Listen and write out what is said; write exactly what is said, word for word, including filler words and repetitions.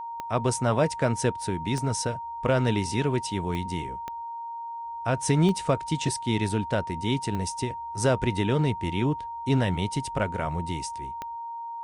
Обосновать концепцию бизнеса, проанализировать его идею. Оценить фактические результаты деятельности за определенный период и наметить программу действий.